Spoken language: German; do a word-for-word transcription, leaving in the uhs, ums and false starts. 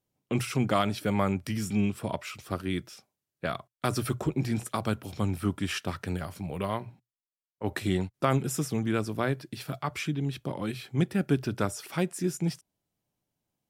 Und schon gar nicht, wenn man diesen vorab schon verrät. Ja, also für Kundendienstarbeit braucht man wirklich starke Nerven, oder? Okay, dann ist es nun wieder soweit. Ich verabschiede mich bei euch mit der Bitte, dass, falls ihr es nicht